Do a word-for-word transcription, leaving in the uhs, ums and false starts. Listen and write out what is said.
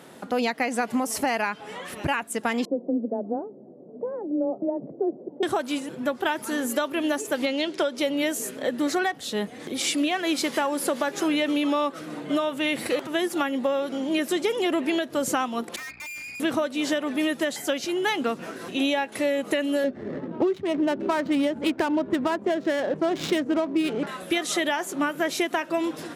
To jaka jest atmosfera w pracy? Pani się z tym zgadza? Tak, no jak ktoś przychodzi do pracy z dobrym nastawieniem, to dzień jest dużo lepszy. Śmielej się ta osoba czuje mimo nowych wyzwań, bo nie codziennie robimy to samo. Wychodzi, że robimy też coś innego. I jak ten uśmiech na twarzy jest i ta motywacja, że coś się zrobi pierwszy raz, ma się taką